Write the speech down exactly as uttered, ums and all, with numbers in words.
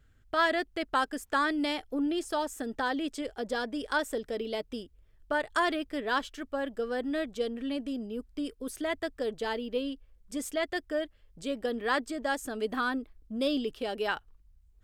भारत ते पाकिस्तान ने उन्नी सौ संताली च अजादी हासल करी लैती, पर हर इक राश्ट्र पर गवर्नर जनरलें दी नियुक्ति उसलै तक्कर जारी रेही जिसलै तक्कर जे गणराज्य दा संविधान नेईं लिखेआ गेआ।